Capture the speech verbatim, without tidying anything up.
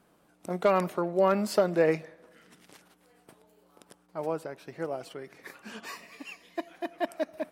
I'm gone for one Sunday. I was actually here last week.